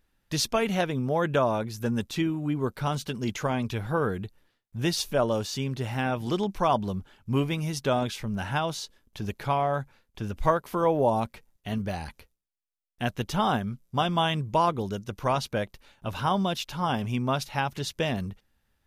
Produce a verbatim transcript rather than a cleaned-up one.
Despite having more dogs than the two we were constantly trying to herd, this fellow seemed to have little problem moving his dogs from the house to the car to the park for a walk and back. At the time, my mind boggled at the prospect of how much time he must have to spend